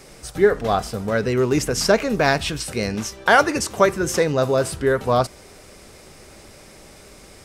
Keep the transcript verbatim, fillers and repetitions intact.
Spirit Blossom, where they released a second batch of skins. I don't think it's quite to the same level as Spirit Blossom.